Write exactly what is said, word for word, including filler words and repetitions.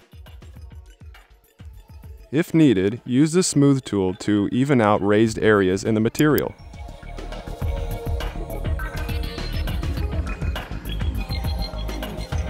If needed, use the smooth tool to even out raised areas in the material.